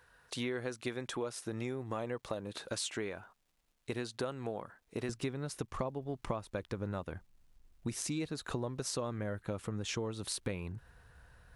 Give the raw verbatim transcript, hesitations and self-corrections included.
Year has given to us the new minor planet Astrea. It has done more. It has given us the probable prospect of another. We see it as Columbus saw America from the shores of Spain.